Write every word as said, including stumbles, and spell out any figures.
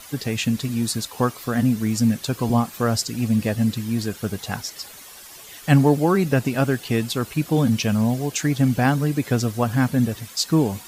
hesitation to use his quirk for any reason. It took a lot for us to even get him to use it for the tests. And we're worried that the other kids or people in general will treat him badly because of what happened at his school.